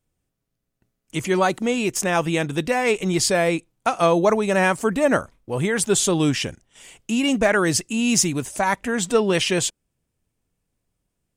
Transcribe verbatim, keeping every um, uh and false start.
If you're like me, it's now the end of the day and you say, uh-oh, what are we going to have for dinner? Well, here's the solution. Eating better is easy with Factor's delicious